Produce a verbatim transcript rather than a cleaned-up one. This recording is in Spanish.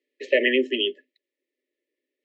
Estem en infinit.